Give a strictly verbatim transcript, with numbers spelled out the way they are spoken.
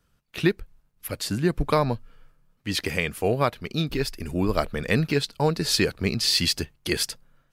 Klip fra tidligere programmer. Vi skal have en forret med en gæst, en hovedret med en anden gæst og en dessert med en sidste gæst.